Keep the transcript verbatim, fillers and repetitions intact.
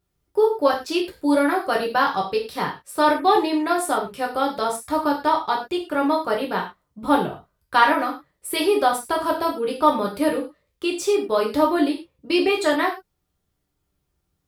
କୁ କ୍ୱଚିତ୍ ପୂରଣ କରିବା ଅପେକ୍ଷା ସର୍ବନିମ୍ନ ସଂଖ୍ୟକ ଦସ୍ତଖତ ଅତିକ୍ରମ କରିବା ଭଲ କାରଣ ସେହି ଦସ୍ତଖତଗୁଡ଼ିକ ମଧ୍ୟରୁ କିଛି ବୈଧ ବୋଲି ବିବେଚନା